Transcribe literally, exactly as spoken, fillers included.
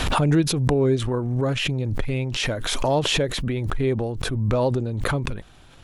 Hundreds of boys were rushing and paying checks, all checks being payable to Belden and Company.